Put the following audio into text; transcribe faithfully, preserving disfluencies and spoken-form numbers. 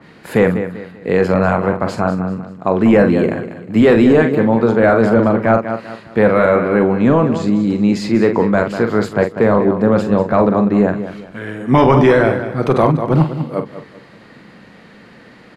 fem és anar repassant el dia a dia, dia a dia que moltes vegades ve marcat per reunions i inici de converses respecte a algun tema. Senyor alcalde, bon dia. Eh, molt bon dia a tothom. Bueno,